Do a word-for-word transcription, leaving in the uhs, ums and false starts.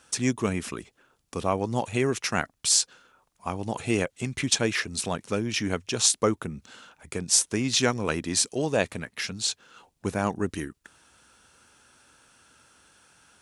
to you gravely, that I will not hear of traps, I will not hear imputations like those you have just spoken against these young ladies or their connections without rebuke.